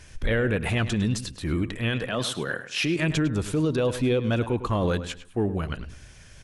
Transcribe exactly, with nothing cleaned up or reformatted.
Paired at Hampton Institute and elsewhere, she entered the Philadelphia Medical College for Women.